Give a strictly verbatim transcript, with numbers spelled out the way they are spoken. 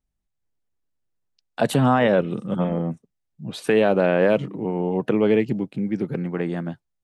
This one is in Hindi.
अच्छा हाँ यार, अ, उससे याद आया यार, वो होटल वगैरह की बुकिंग भी तो करनी पड़ेगी हमें।